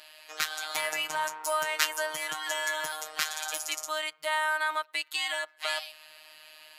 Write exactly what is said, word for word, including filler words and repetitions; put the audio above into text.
Every black boy needs a little love. If he put it down, I'ma pick it up, up.